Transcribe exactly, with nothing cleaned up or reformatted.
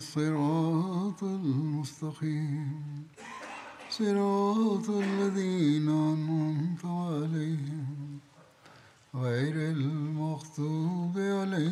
الصراط المستقيم صراط الذين أنعمت عليهم غير المغضوب عليهم